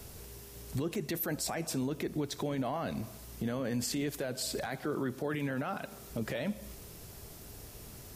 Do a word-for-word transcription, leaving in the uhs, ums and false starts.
look at different sites and look at what's going on, you know, and see if that's accurate reporting or not, okay?